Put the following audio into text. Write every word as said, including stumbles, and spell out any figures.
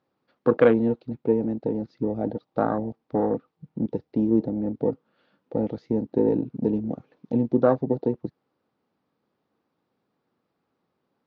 por carabineros quienes previamente habían sido alertados por un testigo y también por, por el residente del, del inmueble. El imputado fue puesto a disposición.